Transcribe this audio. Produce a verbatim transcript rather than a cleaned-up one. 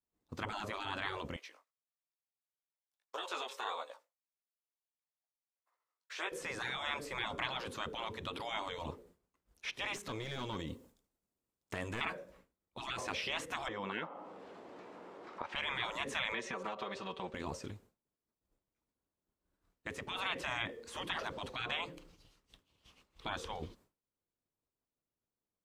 To treba nazývať len reálnu príčinu. Proces obstarávania. Všetci záujemci majú predložiť svoje ponuky do druhého júla. štyristo miliónový tender ohlásia šiesteho júna a firmy majú necelý mesiac na to, aby sa do toho prihlásili. Keď si pozriete súťažné podklady, ktoré sú